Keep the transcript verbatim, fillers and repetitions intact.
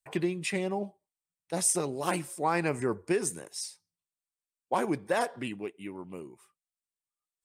marketing channel. That's the lifeline of your business. Why would that be what you remove?